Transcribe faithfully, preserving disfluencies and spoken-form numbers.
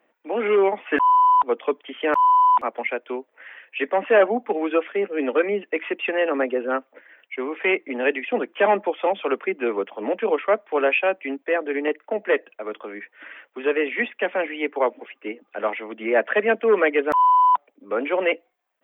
Bonjour, c'est votre opticien à Pontchâteau. J'ai pensé à vous pour vous offrir une remise exceptionnelle en magasin. Je vous fais une réduction de quarante pour cent sur le prix de votre monture au choix pour l'achat d'une paire de lunettes complète à votre vue. Vous avez jusqu'à fin juillet pour en profiter. Alors je vous dis à très bientôt au magasin. Bonne journée.